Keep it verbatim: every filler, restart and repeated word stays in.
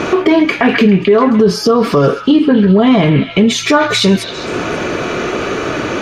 don't think I can build the sofa even when instructions